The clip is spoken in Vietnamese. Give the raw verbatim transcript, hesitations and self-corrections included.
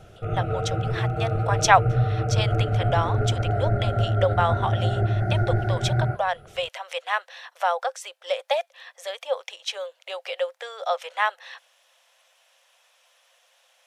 là một trong những hạt nhân quan trọng. Trên tinh thần đó, Chủ tịch nước đề nghị đồng bào họ Lý tiếp tục tổ chức các đoàn về thăm Việt Nam vào các dịp lễ Tết, giới thiệu thị trường, điều kiện đầu tư ở Việt Nam